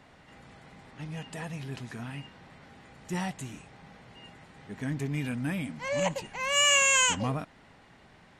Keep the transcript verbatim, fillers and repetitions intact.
I'm your daddy, little guy. Daddy. You're going to need a name, aren't you? Your mother...